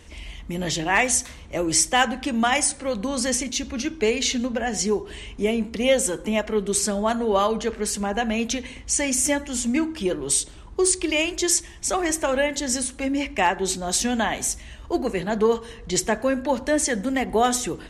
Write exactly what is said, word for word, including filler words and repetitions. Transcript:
Minas Gerais é o estado que mais produz esse tipo de peixe no Brasil e a empresa tem a produção anual de aproximadamente seiscentos mil quilos. Os clientes são restaurantes e supermercados nacionais. O governador destacou a importância do negócio